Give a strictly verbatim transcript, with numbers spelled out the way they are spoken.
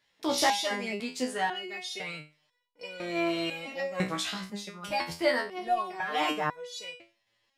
את רוצה שאני אגיד שזה הרגע ש... רגע, אני כבר שכחת שמות. קפטן אמריקה. רגע, אבל ש...